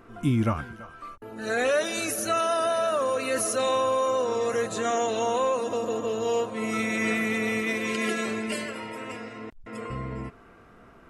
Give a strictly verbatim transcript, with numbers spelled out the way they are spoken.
ایران. ای سایه سار جامی